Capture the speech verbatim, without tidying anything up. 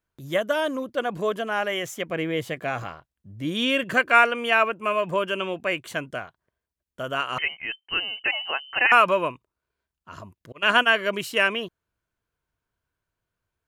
यदा नूतनभोजनालयस्य परिवेषकाः दीर्घकालं यावत् मम भोजनम् उपैक्षन्त तदा अहं अभवम्। अहं पुनः न गमिष्यामि।